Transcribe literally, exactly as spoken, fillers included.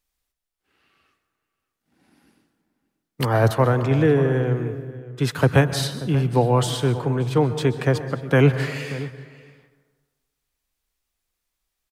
Nej, jeg tror, der er en lille øh, diskrepans i vores øh, kommunikation til Kasper Dahl.